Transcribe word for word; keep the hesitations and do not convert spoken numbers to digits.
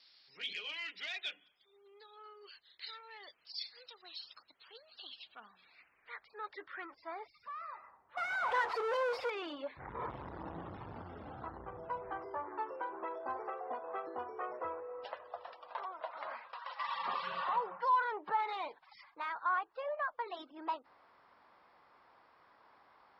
Real dragon! No, Parrot. I wonder where she's got the princess from. That's not a princess. That's Lucy! Oh, Gordon Bennett! Now, I do not believe you meant...